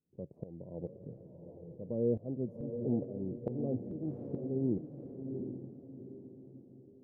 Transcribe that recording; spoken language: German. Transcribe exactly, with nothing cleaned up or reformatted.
Plattform bearbeiten. Dabei handelt es sich um ein Online-Führungstraining